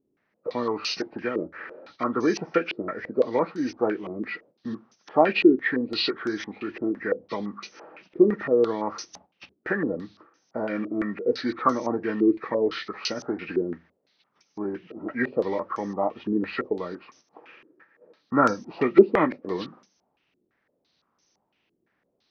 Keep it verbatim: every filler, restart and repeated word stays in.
tiles stick together. And the way to fix that, if you've got a lot of these bright lamps, try to change the situation so they can't get bumped. Turn the power off, ping them, um, and if you turn it on again, those tiles should have separated again. We used to have a lot of problem with that with municipal lights. Now, so this lamp's glowing.